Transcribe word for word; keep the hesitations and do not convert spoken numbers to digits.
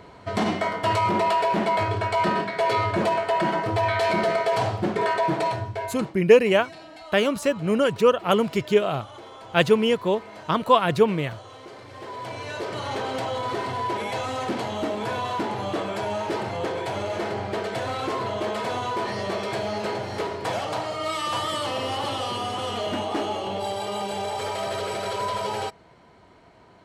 ᱥᱩᱨ ᱯᱤᱸᱰᱟᱹ ᱨᱮᱭᱟᱜ ᱛᱟᱭᱚᱢ ᱥᱮᱫ ᱱᱩᱱᱟᱹᱜ ᱡᱳᱨ ᱟᱞᱚᱢ ᱠᱤᱠᱭᱟᱹᱜᱼᱟ ᱾ ᱟᱸᱡᱚᱢᱤᱭᱟᱹ ᱠᱚ ᱟᱢ ᱠᱚ ᱟᱸᱡᱚᱢ ᱢᱮᱭᱟ ᱾